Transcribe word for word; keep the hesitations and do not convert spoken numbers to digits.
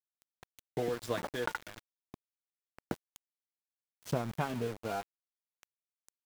boards like this. So I'm kind of uh,